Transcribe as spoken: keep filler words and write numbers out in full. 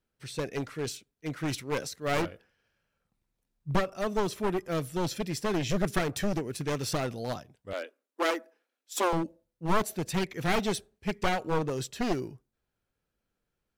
percent increase, increased risk, right? right? But of those forty, of those fifty studies, you could find two that were to the other side of the line. Right. Right? So what's the take? If I just picked out one of those two,